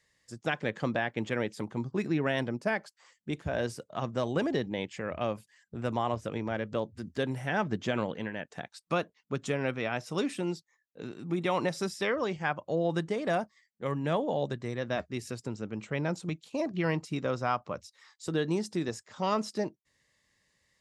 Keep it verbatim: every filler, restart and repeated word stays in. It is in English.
It's not going to come back and generate some completely random text because of the limited nature of the models that we might have built that didn't have the general internet text. But with generative A I solutions, we don't necessarily have all the data or know all the data that these systems have been trained on, so we can't guarantee those outputs. So there needs to be this constant